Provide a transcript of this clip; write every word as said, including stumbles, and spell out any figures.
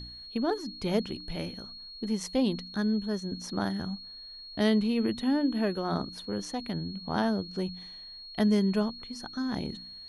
He was deadly pale, with his faint, unpleasant smile, and he returned her glance for a second wildly, and then dropped his eyes